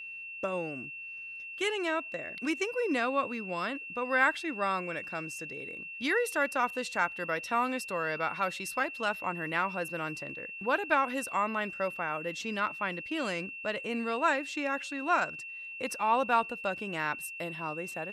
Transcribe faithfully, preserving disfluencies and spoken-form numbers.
Boom. Getting out there. We think we know what we want, but we're actually wrong when it comes to dating. Yuri starts off this chapter by telling a story about how she swiped left on her now husband on Tinder. What about his online profile did she not find appealing, but in real life she actually loved? It's all about the fucking apps and how they set it